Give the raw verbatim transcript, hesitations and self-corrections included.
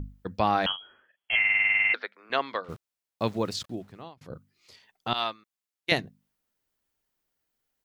by a specific number of what a school can offer. Um, again,